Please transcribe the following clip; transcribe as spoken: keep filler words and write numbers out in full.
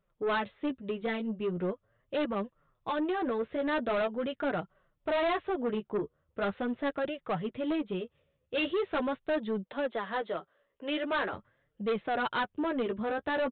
warship design bureau ଏବଂ ଅନ୍ୟ ନୌସେନା ଦଳଗୁଡ଼ିକର ପ୍ରୟାସଗୁଡ଼ିକୁ ପ୍ରଶଂସା କରି କହିଥିଲେ ଯେ ଏହି ସମସ୍ତ ଯୁଦ୍ଧ ଜାହାଜ ନିର୍ମାଣ ଦେଶର ଆତ୍ମନିର୍ଭରତାର